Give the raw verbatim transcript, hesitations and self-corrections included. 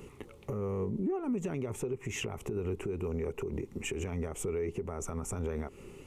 یه عالمه جنگ افزار پیشرفته داره توی دنیا تولید میشه. جنگ افزارهایی که بعضا اصلا جنگ